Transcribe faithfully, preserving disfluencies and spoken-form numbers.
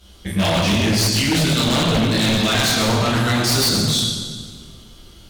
Technology is used in the London and Glasgow underground systems.